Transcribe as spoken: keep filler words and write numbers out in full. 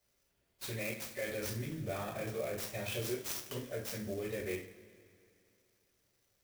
Zunächst galt das Minbar also als Herrschersitz und als Symbol der Welt.